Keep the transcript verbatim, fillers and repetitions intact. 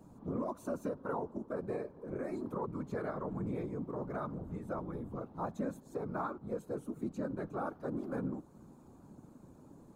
În loc să se preocupe de reintroducerea României în programul Visa Waiver, acest semnal este suficient de clar că nimeni nu